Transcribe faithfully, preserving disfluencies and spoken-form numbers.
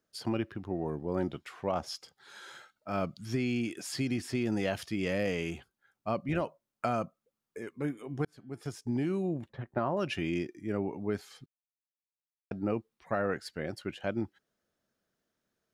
so many people were willing to trust. Uh, the C D C and the F D A, uh, you know, uh, it, with with this new technology, you know, with no prior experience, which hadn't